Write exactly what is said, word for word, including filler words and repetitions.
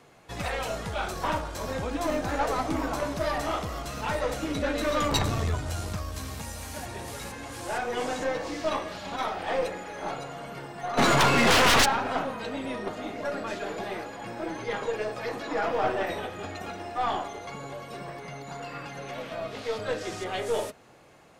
我就给他把裤子分开，还有地的地方。来，我们的机动啊，哎，啊，我们的秘密武器，这么凶呢？两个人才是两碗嘞，啊，你比我们的姐姐还弱。